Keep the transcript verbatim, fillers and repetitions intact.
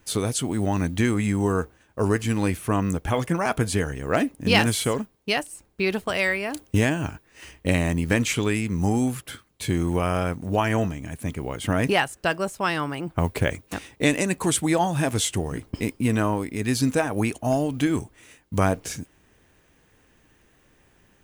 So that's what we want to do. You were originally from the Pelican Rapids area, right? In yes. Minnesota? Yes. Beautiful area. Yeah. And eventually moved to uh, Wyoming, I think it was, right? Yes, Douglas, Wyoming. Okay. Yep. And, and, of course, we all have a story. It, you know, it isn't that. We all do. But